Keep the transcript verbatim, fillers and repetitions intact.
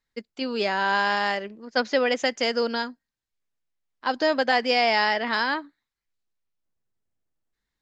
जीतती हूँ यार, वो सबसे बड़े सच है दोनों। अब तो मैं बता दिया है यार, हाँ।